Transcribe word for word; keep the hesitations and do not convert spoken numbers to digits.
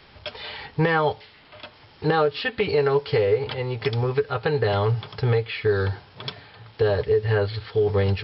Now, now it should be in okay, and you can move it up and down to make sure that it has the full range